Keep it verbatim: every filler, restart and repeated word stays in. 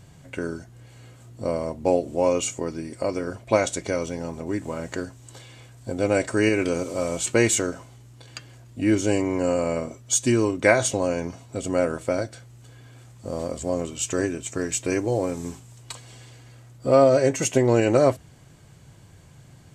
uh, bolt was for the other plastic housing on the weed whacker. And then I created a, a spacer using uh, steel gas line, as a matter of fact. Uh, as long as it's straight, it's very stable. And uh, interestingly enough,